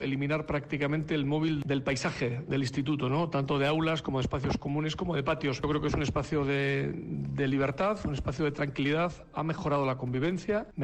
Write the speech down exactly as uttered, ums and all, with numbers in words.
eliminar prácticamente el móvil del paisaje del instituto, ¿no? Tanto de aulas como de espacios comunes como de patios. Yo creo que es un espacio de, de libertad, un espacio de tranquilidad, ha mejorado la convivencia.